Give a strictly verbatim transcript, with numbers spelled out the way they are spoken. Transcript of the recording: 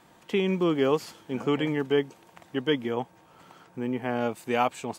fifteen bluegills, including okay. your big your big gill, and then you have the optional